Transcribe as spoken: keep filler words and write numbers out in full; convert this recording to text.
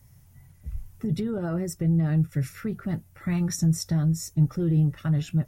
The duo has been known for frequent pranks and stunts, including punishment